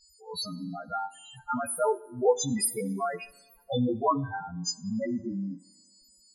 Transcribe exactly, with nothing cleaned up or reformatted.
or something like that. And I felt watching this film like, on the one hand, maybe